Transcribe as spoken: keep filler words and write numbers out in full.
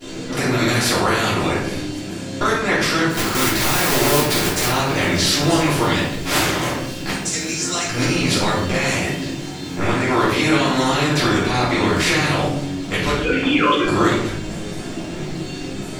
Then we mess around with. Earned their trip for good time a rope to the top and swung from it. Activities like these are banned. And when they were reviewed online through the popular channel, they put the group